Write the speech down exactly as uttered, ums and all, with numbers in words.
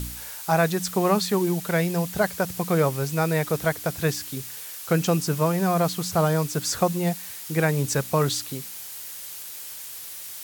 a radziecką Rosją i Ukrainą traktat pokojowy, znany jako traktat ryski, kończący wojnę oraz ustalający wschodnie granice Polski.